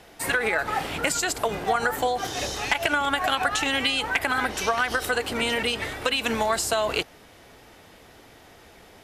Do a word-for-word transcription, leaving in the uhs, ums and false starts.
that are here. It's just a wonderful economic opportunity, economic driver for the community, but even more so, it